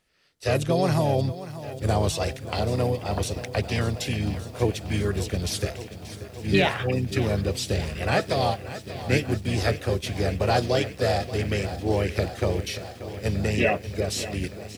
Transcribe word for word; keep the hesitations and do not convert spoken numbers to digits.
Ted's going home, and I was like, I don't know. I was like, I guarantee you, Coach Beard is going to stay. He's yeah. going to end up staying. And I thought Nate would be head coach again, but I like that they made Roy head coach and Nate, yeah. I guess, be